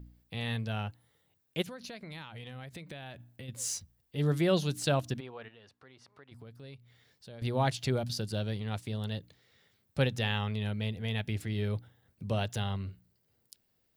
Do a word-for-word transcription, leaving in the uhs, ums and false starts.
And uh, it's worth checking out. You know, I think that it's it reveals itself to be what it is pretty pretty quickly. So if you watch two episodes of it, you're not feeling it, put it down. You know, it may, it may not be for you. But um,